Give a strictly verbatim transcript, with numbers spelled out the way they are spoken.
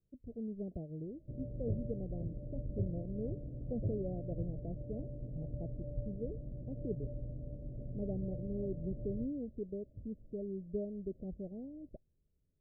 Pour nous en parler, il s'agit de Mme Catherine Morneau, conseillère d'orientation en pratique privée à Québec. Mme Morneau est bien connue au Québec puisqu'elle donne des conférences